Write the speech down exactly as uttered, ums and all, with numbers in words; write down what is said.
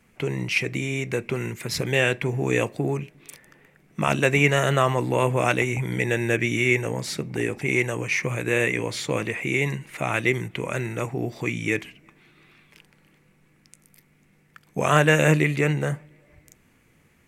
شديدة فسمعته يقول: مع الذين أنعم الله عليهم من النبيين والصديقين والشهداء والصالحين، فعلمت أنه خير. وعلى أهل الجنة